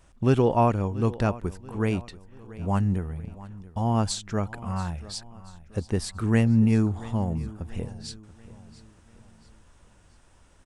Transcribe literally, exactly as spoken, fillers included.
Little Otto looked up with great, wondering, awe-struck eyes at this grim new home of his.